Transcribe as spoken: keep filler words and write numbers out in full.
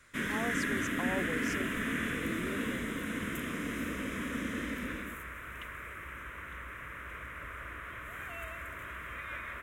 Alice was always so beautifully living.